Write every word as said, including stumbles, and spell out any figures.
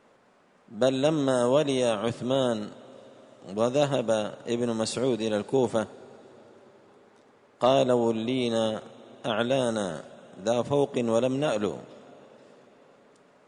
بل لما ولي عثمان وذهب ابن مسعود إلى الكوفة قال ولينا أعلانا ذا فوق ولم نألو،